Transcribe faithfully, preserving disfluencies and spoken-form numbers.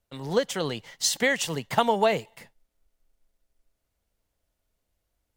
literally, spiritually, come awake.